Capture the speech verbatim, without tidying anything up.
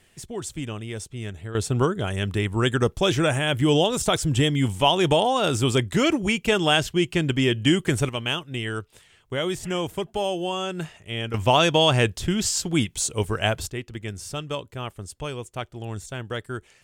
Sports Feed on E S P N Harrisonburg. I am Dave Riggert. A pleasure to have you along. Let's talk some J M U volleyball, as it was a good weekend last weekend to be a Duke instead of a Mountaineer. We always know football won, and volleyball had two sweeps over App State to begin Sun Belt Conference play. Let's talk to Lauren Steinbrecher,